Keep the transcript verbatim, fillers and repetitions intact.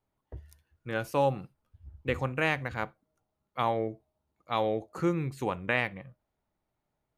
เนื้อส้ม เด็กคนแรกนะครับ เอา เอาครึ่งส่วนแรกเนี่ย